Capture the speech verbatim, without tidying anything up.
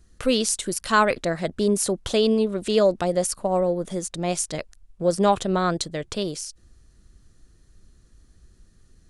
priest, whose character had been so plainly revealed by this quarrel with his domestic, was not a man to their taste.